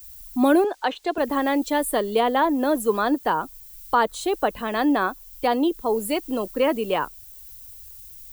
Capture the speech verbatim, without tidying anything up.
म्हणून अष्टप्रधानांच्या सल्ल्याला न जुमानता पाचशे पठाणांना त्यांनी फौजेत नोकऱ्या दिल्या.